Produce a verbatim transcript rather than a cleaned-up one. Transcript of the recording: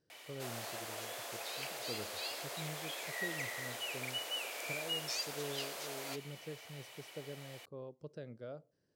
Kolejny tygodnie w takim razie pochylmy się nad tym krajem, który jednocześnie jest przedstawiany jako potęga,